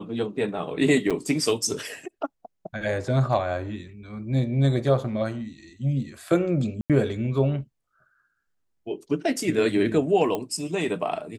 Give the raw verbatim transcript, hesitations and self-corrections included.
用电脑，因为有金手指。哎，真好呀！那那个叫什么玉玉风影月灵踪，我不太记得有一个卧龙之类的吧？你